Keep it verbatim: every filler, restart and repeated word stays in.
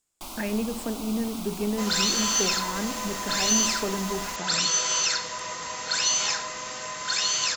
Einige von ihnen beginnen wie im Koran mit geheimnisvollen Buchstaben.